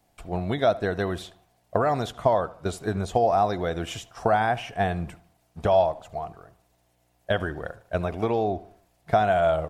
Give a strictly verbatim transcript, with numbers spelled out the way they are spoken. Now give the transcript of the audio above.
When we got there, there was around this cart, this in this whole alleyway, there's just trash and dogs wandering everywhere, and like little kind of